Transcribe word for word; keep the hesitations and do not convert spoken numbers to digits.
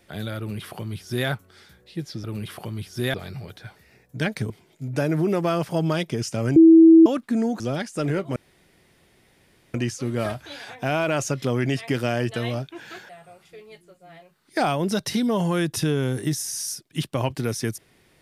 Einladung. Ich freue mich sehr, hier zu sein. Ich freue mich sehr sein heute. Danke. Deine wunderbare Frau Maike ist da. Wenn du laut genug sagst, dann hört man dich sogar. Ja, das hat, glaube ich, nicht gereicht. Aber schön hier zu sein. Ja, unser Thema heute ist, ich behaupte das jetzt